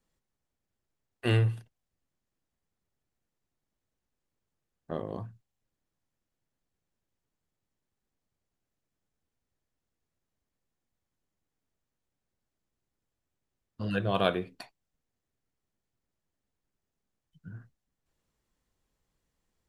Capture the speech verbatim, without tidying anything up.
امم. اه. الله ينور عليك.